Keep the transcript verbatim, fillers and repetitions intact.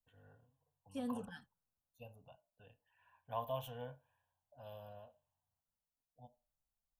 是尖子版，尖子版对。然后当时，呃，我